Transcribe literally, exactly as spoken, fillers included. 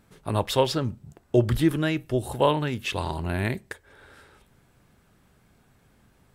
A napsal jsem obdivnej, pochvalný článek,